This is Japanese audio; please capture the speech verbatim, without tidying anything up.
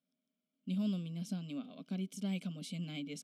日本の皆さんには分かりづらいかもしれないです